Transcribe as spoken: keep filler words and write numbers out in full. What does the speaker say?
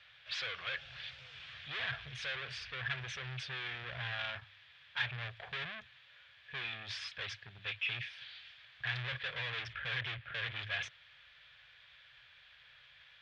Episode, right? Yeah, so let's hand this on to uh, Admiral Quinn, who's basically the big chief. And look at all these purdy, purdy vessels.